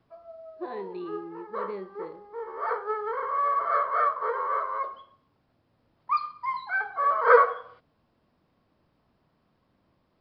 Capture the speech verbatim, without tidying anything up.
Honey, what is it?